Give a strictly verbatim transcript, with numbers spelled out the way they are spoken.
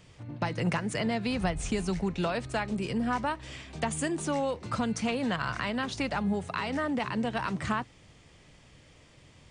Bald in ganz N R W, weil es hier so gut läuft, sagen die Inhaber. Das sind so Container. Einer steht am Hof Einern, der andere am Kart.